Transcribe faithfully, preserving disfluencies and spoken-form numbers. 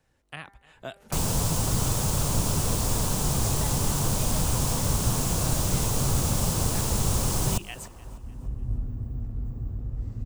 app. Uh,